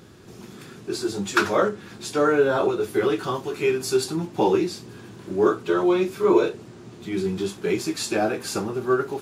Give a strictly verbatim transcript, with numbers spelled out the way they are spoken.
This isn't too hard. Started out with a fairly complicated system of pulleys, worked our way through it using just basic statics, some of the vertical